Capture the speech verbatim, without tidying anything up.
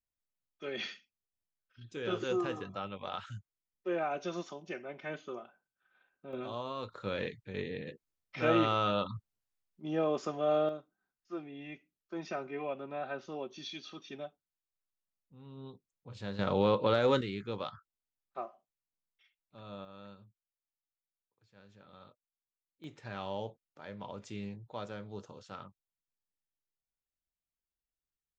对，对啊，这就是个太简单了吧？对啊，就是从简单开始吧。嗯，哦，可以可以，可以。那你有什么字谜分享给我的呢？还是我继续出题呢？嗯，我想想，我我来问你一个吧。好，呃，我想想啊，一条白毛巾挂在木头上，